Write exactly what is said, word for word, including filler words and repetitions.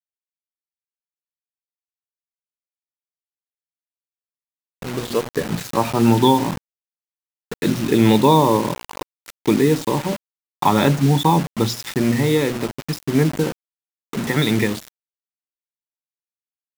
بالظبط، يعني الصراحة الموضوع الموضوع الكلية الصراحة على قد ما هو صعب، بس في النهاية انت بتحس ان انت بتعمل انجاز.